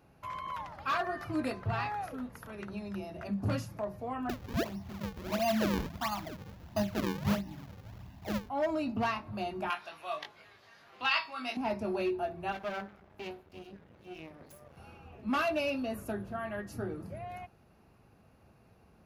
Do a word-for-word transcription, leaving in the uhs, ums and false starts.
I recruited black troops for the Union and pushed for former men to demand them to promise, but they didn't. And only black men got the vote. Black women had to wait another fifty years. My name is Sojourner Truth.